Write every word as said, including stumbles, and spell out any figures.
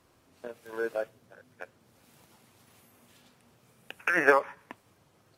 Really like that.